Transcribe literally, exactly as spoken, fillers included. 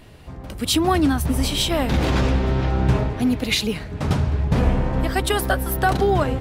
То почему они нас не защищают? Они пришли. Я хочу остаться с тобой.